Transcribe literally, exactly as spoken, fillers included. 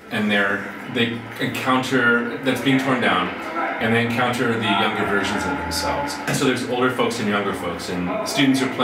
and they're they encounter that's being torn down, and they encounter the younger versions of themselves. And so there's older folks and younger folks, and students are playing